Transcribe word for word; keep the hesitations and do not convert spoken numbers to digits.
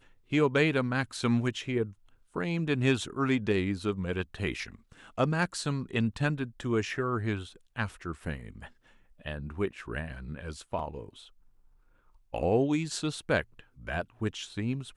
He obeyed a maxim which he had framed in his early days of meditation, a maxim intended to assure his after-fame, and which ran as follows: "Always suspect that which seems